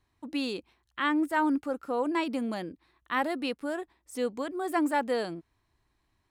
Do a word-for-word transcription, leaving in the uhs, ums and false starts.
बबि, आं जाउनफोरखौ नायदोंमोन आरो बेफोर जोबोद मोजां जादों।